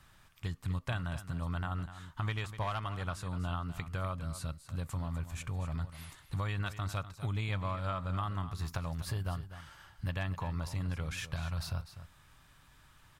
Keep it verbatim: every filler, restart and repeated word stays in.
lite mot den hästen då, men han, han ville ju spara Mandela Zon när han fick döden, så att det får man väl förstå då. Men det var ju nästan så att Olé var övermannen på sista långsidan när den kom med sin rush där, och så att